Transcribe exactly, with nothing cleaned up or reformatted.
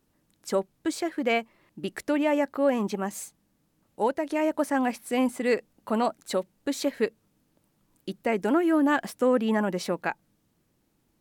チョップシェフでビクトリア役を演じます。大滝彩子さんが出演するこのチョップシェフ、一体どのようなストーリーなのでしょうか。